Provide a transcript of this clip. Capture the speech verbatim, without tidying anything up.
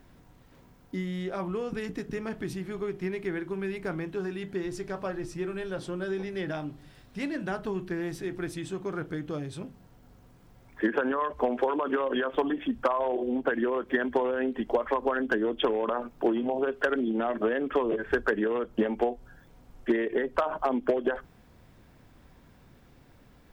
Y habló de este tema específico que tiene que ver con medicamentos del I P S que aparecieron en la zona del INERAM. ¿Tienen datos ustedes eh, precisos con respecto a eso? Sí, señor. Conforme yo había solicitado un periodo de tiempo de veinticuatro a cuarenta y ocho horas, pudimos determinar dentro de ese periodo de tiempo que estas ampollas